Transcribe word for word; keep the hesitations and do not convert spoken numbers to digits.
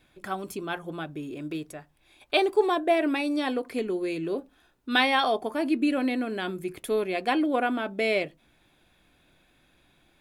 kaunti mar Homa Bay e Mbita. En kuma ber ma inyalo kelo welo maya oko ka gibiro neno nam Victoria galuora maber.